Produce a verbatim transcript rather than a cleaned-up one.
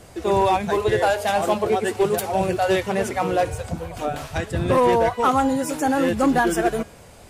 তো আমি বলবো যে তাদের চ্যানেল সম্পর্কে কিছু বলুন এবং তাদের এখানে এসে কেমন লাগছে সম্পর্কে। তো আমার নিজস্ব চ্যানেল উদ্যম ডান্স একাডেমি।